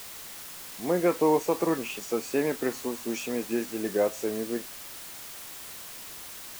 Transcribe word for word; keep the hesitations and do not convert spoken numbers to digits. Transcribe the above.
Мы готовы сотрудничать со всеми присутствующими здесь делегациями.